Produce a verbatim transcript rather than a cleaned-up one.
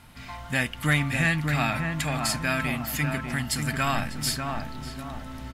that Graham Hancock talks about in Fingerprints of the Gods.